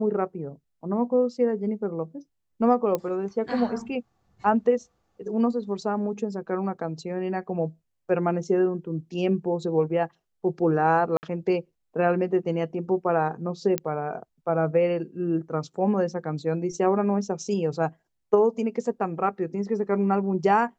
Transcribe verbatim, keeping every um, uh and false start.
muy rápido. O no me acuerdo si era Jennifer López, no me acuerdo, pero decía como, es Ajá. que antes uno se esforzaba mucho en sacar una canción, era como permanecía durante un tiempo, se volvía popular, la gente realmente tenía tiempo para, no sé, para, para ver el, el trasfondo de esa canción. Dice, ahora no es así, o sea, todo tiene que ser tan rápido, tienes que sacar un álbum ya